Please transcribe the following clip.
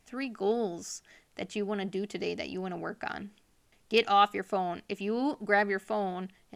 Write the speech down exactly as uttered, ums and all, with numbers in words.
three goals that you want to do today that you want to work on. Get off your phone. If you grab your phone